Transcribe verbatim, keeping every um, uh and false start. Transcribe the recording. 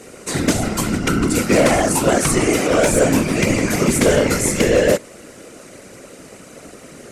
Тебя спасибо за любви, хрустальный свет.